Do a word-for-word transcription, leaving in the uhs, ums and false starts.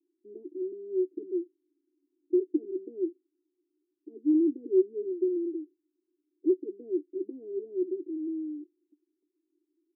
nda ana okuda kusa ne be ajini be ye ye de nda kusa be ebe ya ya da ana